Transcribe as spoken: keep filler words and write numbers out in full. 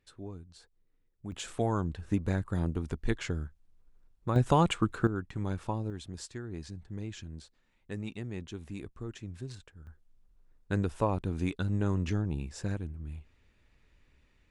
woods, which formed the background of the picture, my thoughts recurred to my father's mysterious intimations and the image of the approaching visitor, and the thought of the unknown journey saddened me.